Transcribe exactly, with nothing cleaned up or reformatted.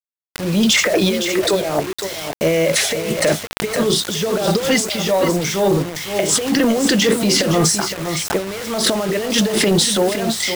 política e eleitoral é, feita pelos jogadores que jogam o jogo, é sempre muito difícil avançar. Eu mesma sou uma grande defensora